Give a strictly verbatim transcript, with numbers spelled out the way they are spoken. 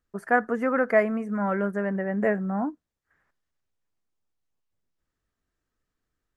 Buscar, pues yo creo que ahí mismo los deben de vender, ¿no?